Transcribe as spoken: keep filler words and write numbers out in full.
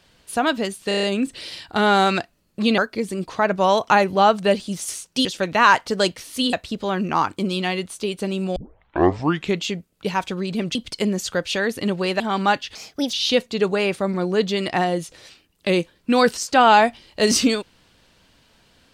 some of his things. Um, you know, work is incredible. I love that he's steeped for that, to like see that people are not in the United States anymore. Every kid should have to read him steeped in the scriptures in a way that how much we've shifted away from religion as a North Star, as you